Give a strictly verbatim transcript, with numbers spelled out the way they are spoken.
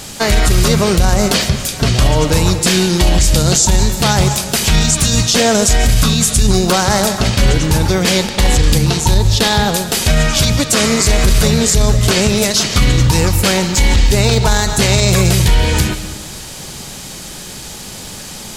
To live a life when all they do is fuss and fight. She's too jealous, he's too wild. Burden of their head as he raise a child. She pretends everything's okay as she keeps their friends day by day.